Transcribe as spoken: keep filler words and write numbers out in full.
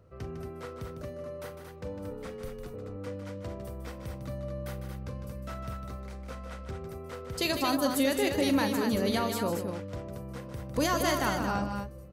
这个房子绝对可以满足你的要求，不要再打了。